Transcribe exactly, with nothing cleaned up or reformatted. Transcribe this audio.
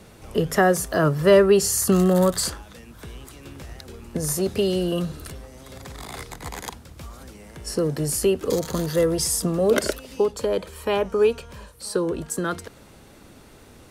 It has a very smooth, zippy, so the zip open very smooth, coated fabric, so it's not